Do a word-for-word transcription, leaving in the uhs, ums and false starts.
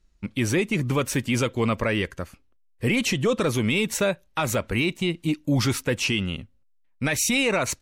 из этих двадцати законопроектов. Речь идет, разумеется, о запрете и ужесточении. На сей раз